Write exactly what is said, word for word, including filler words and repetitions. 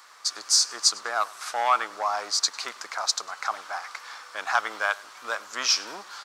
It's, it's about finding ways to keep the customer coming back and having that, that vision